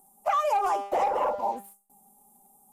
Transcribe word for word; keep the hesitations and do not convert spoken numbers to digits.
How do you like them apples?